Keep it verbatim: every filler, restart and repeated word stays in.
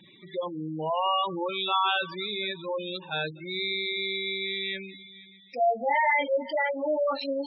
الله العزيز الحكيم. كذلك يوحي